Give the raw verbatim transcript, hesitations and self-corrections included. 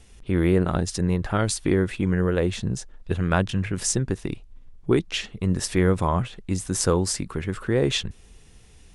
He realized in the entire sphere of human relations that imaginative sympathy, which, in the sphere of art, is the sole secret of creation.